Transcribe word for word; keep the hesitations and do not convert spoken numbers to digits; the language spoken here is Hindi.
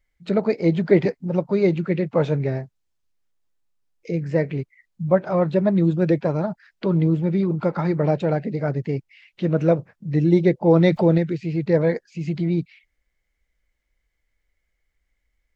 चलो कोई एजुकेटेड, मतलब कोई एजुकेटेड पर्सन गया है, एग्जैक्टली exactly. बट और जब मैं न्यूज में देखता था ना, तो न्यूज में भी उनका काफी बढ़ा चढ़ा के दिखाते थे कि मतलब दिल्ली के कोने कोने पे सीसीटीवी सीसीटीवी